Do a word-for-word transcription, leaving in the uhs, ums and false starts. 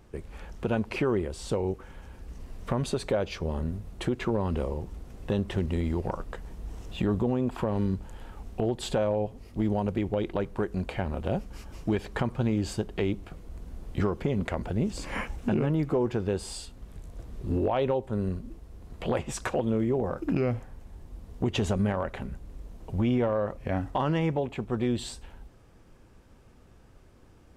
But I'm curious, so from Saskatchewan to Toronto, then to New York. So you're going from old style, we want to be white like Britain, Canada, with companies that ape European companies, and yeah. then you go to this wide open place called New York, yeah. which is American. We are yeah. unable to produce